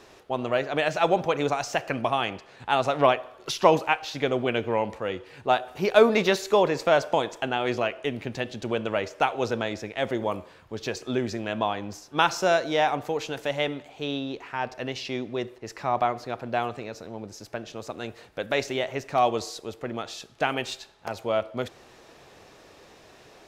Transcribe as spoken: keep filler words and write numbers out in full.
won the race. I mean, at one point he was like a second behind, and I was like, right, Stroll's actually going to win a Grand Prix. Like, he only just scored his first points, and now he's like in contention to win the race. That was amazing. Everyone was just losing their minds. Massa, yeah, unfortunate for him, he had an issue with his car bouncing up and down. I think he had something wrong with the suspension or something. But basically, yeah, his car was was pretty much damaged, as were most.